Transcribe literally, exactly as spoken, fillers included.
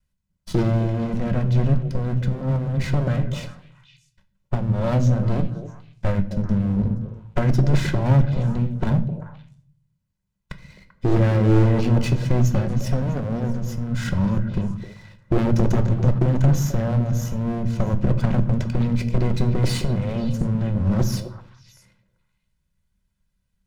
que ele era diretor de uma lanchonete famosa ali, perto do, perto do shopping ali, né? E aí a gente fez várias reuniões, assim, no shopping, montou toda a documentação, assim, falou pro cara quanto que a gente queria de investimento no negócio.